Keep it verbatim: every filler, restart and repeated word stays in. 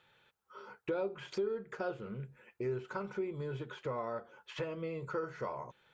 Doug's third cousin is country music star Sammy Kershaw.